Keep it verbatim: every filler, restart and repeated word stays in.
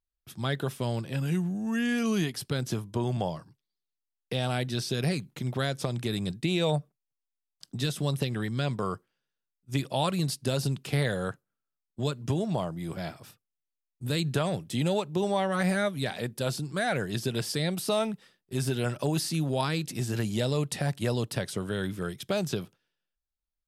microphone and a really expensive boom arm. And I just said, hey, congrats on getting a deal. Just one thing to remember, the audience doesn't care what boom arm you have. They don't. Do you know what boom arm I have? Yeah, it doesn't matter. Is it a Samsung? Is it an O C White? Is it a Yellowtech? Yellowtechs are very, very expensive.